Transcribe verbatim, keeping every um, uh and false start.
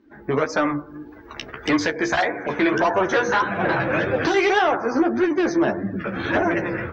You got some insecticide for killing cockroaches? Take it out. It's not drink this, man.